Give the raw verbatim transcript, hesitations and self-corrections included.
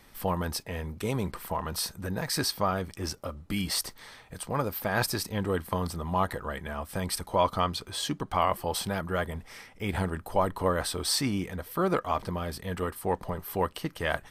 performance and gaming performance, the Nexus five is a beast. It's one of the fastest Android phones in the market right now, thanks to Qualcomm's super powerful Snapdragon eight hundred quad-core S O C and a further optimized Android four point four KitKat